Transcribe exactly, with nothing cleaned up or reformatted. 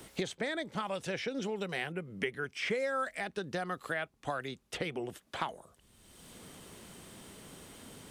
Hispanic politicians will demand a bigger chair at the Democrat Party table of power.